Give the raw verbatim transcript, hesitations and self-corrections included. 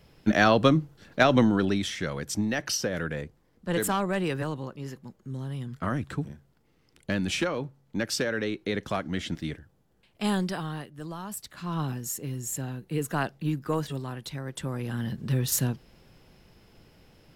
An album, album release show. It's next Saturday. But it's already available at Music Millennium. All right, cool. Yeah. And the show, next Saturday, eight o'clock, Mission Theater. And uh, The Lost Cause is, uh, is got, you go through a lot of territory on it. There's uh,